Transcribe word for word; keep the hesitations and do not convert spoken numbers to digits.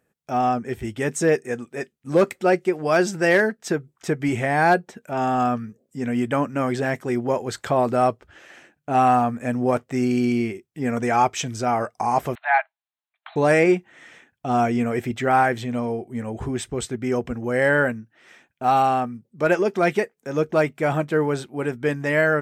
Um, if he gets it, it, it looked like it was there to, to be had. Um, you know, you don't know exactly what was called up, um, and what the, you know, the options are off of that play. Uh, you know, if he drives, you know, you know, who's supposed to be open where, and, um, but it looked like it, it looked like uh, Hunter was, would have been there